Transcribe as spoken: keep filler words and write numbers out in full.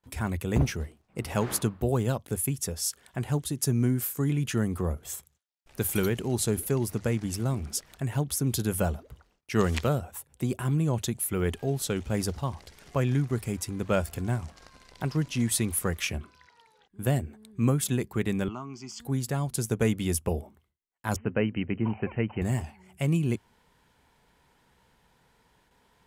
mechanical injury. It helps to buoy up the fetus and helps it to move freely during growth. The fluid also fills the baby's lungs and helps them to develop. During birth, the amniotic fluid also plays a part by lubricating the birth canal and reducing friction. Then, most liquid in the lungs is squeezed out as the baby is born. As the baby begins to take in air, any liquid